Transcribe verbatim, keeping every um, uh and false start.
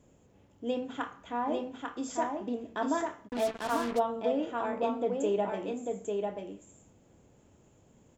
Lim Hak Tai, Lim Hak Ishaq bin Ahmad, and Han Guangwei are in the database.